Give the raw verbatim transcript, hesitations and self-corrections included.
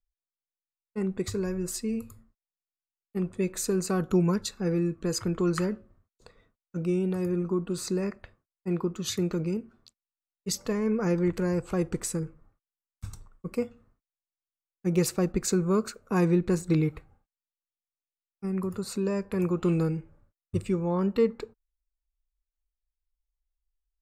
ten pixel I will see, and pixels are too much. I will press Ctrl Z. Again I will go to select and go to shrink again. This time I will try five pixel. Okay, I guess five pixel works. I will press delete and go to select and go to none. If you want it